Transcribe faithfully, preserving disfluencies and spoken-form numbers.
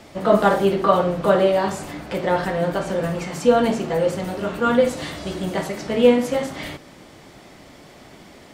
Compartir con colegas que trabajan en otras organizaciones y tal vez en otros roles distintas experiencias.